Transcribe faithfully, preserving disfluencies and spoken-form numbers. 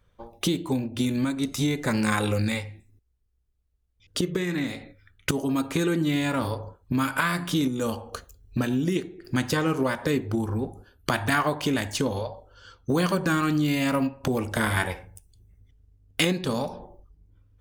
ki kum gin ma gitye ka ngalone. Ki bene tuko ma kelo nyero ma a ki lok malik macalo rwatte i buru pa dako ki laco weko dano nyero pol kare. Ento